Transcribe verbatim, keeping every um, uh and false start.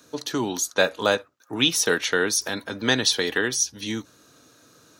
tools that let researchers and administrators view